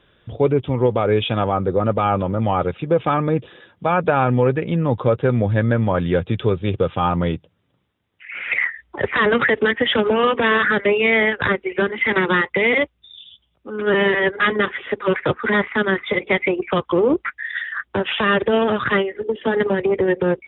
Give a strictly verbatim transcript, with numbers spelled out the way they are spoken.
خودتون رو برای شنوندگان برنامه معرفی بفرمایید و در مورد این نکات مهم مالیاتی توضیح بفرمایید. سلام خدمت شما و همه عزیزان شنونده. من نفیس پارساپور هستم از شرکت ایفا گروپ. فردا آخرین روز سال مالی دو هزار و